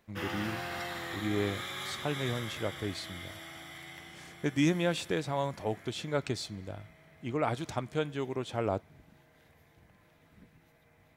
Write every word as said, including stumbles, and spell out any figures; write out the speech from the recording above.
우리의 삶의 현실 앞에 있습니다. 느헤미야 시대의 상황은 더욱더 심각했습니다. 이걸 아주 단편적으로 잘 나...